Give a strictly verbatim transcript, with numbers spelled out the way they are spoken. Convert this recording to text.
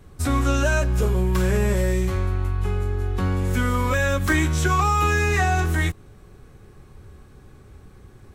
So let the way through every joy.